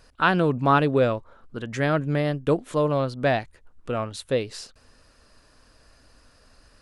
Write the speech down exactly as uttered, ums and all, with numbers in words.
I knowed mighty well that a drowned man don't float on his back, but on his face.